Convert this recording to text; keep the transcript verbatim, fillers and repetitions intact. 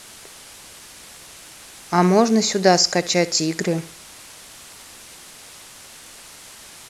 а можно сюда скачать игры